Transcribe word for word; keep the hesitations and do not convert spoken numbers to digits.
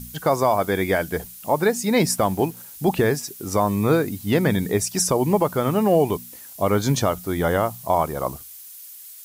bir kaza haberi geldi. Adres yine İstanbul. Bu kez zanlı Yemen'in eski savunma bakanının oğlu. Aracın çarptığı yaya ağır yaralı.